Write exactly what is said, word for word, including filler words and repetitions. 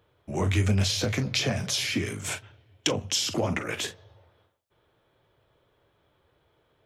We're given a second chance, Shiv. Don't squander it.